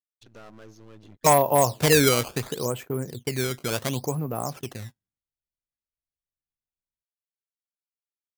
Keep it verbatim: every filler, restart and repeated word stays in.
Te dar mais uma dica. Ó, ó, peraí, eu acho que eu, acho que eu peguei aqui. Ela tá no Corno da África.